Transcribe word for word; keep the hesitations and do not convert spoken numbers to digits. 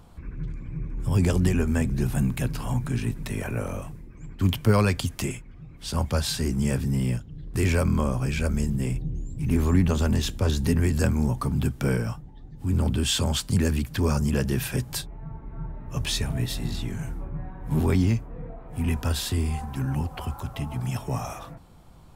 Regardez le mec de vingt-quatre ans que j'étais alors. Toute peur l'a quitté, sans passé ni avenir, déjà mort et jamais né. Il évolue dans un espace dénué d'amour comme de peur, où n'ont de sens ni la victoire ni la défaite. Observez ses yeux. Vous voyez, il est passé de l'autre côté du miroir.